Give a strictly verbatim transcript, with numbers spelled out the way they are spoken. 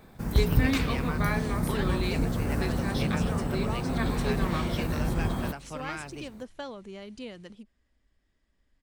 Les feuilles ovales lancéolées, des taches argentées dispersées dans l'entrée. So as to give the fellow the idea that he